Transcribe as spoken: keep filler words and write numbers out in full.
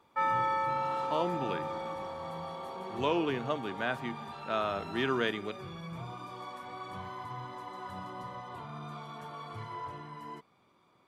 humbly, lowly and humbly. Matthew uh, reiterating what